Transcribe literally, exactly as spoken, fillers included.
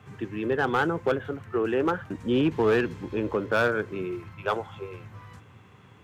de primera mano cuáles son los problemas y poder encontrar, eh, digamos, eh,